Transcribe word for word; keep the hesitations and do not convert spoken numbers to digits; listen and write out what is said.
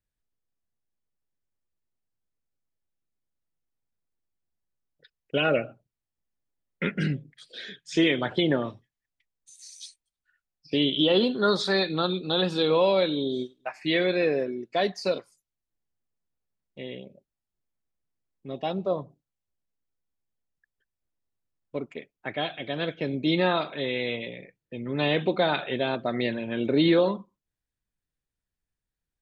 Claro. Sí, me imagino. Sí, y ahí no sé, no, no les llegó el- la fiebre del kitesurf, eh, ¿no tanto? Porque acá, acá en Argentina, eh, en una época era también en el río.